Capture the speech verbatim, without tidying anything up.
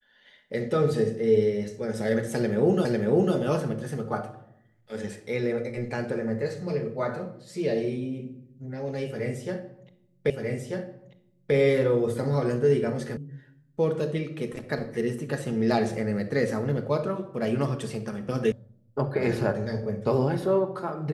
Entonces, eh, bueno, obviamente está el M uno, el M uno, M dos, M tres, M cuatro. Entonces, el- en tanto el M tres como el M cuatro, sí hay una buena diferencia, diferencia, pero estamos hablando, digamos que portátil que tenga características similares en M tres a un M cuatro, por ahí unos ochocientos mil pesos de, Ok, para o que lo sea, tengan en cuenta. todo eso